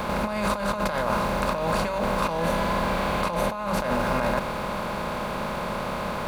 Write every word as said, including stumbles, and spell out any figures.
ไม่ค่อยเข้าใจว่ะเขาเคี้ยวเขาเขาคว้างใส่มันทำไมนะ